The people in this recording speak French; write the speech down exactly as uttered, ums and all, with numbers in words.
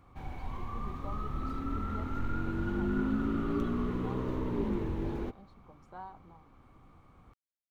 Comme ça, non.